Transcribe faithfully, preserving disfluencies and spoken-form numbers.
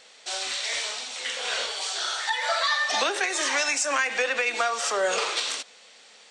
Blueface is really somebody bitter baby mother for real.